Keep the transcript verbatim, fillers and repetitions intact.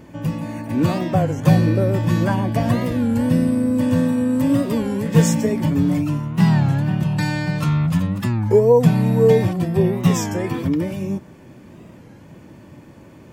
And nobody's gonna love you like I do. Just take it from me. Oh, oh, oh, just take it from me.